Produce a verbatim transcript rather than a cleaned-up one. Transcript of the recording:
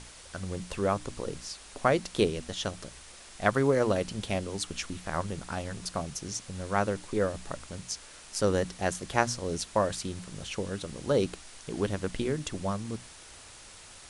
and went throughout the place, quite gay at the shelter, everywhere lighting candles which we found in iron sconces in the rather queer apartments, so that, as the castle is far seen from the shores of the lake, it would have appeared to one look